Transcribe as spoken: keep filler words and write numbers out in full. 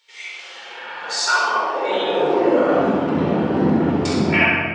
Some of the uh,